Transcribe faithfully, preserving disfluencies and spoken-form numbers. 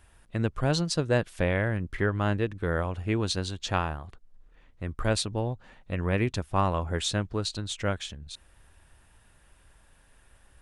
In the presence of that fair and pure-minded girl he was as a child, impressible and ready to follow her simplest instructions.